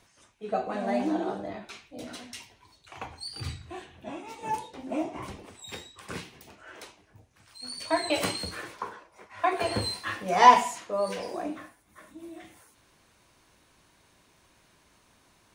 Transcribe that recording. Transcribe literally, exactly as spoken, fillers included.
You got one laying out on there. Yeah. Park it. Park it. Yes. Good boy.